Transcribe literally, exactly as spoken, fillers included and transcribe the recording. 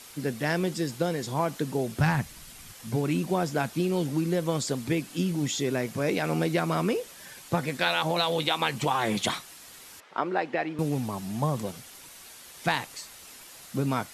the damage is done. It's hard to go back. Boricuas, Latinos, we live on some big ego shit. Like, pues ella no me llama a mí. ¿Pa qué carajo la voy a llamar yo a ella? I'm like that even with my mother. Facts. With my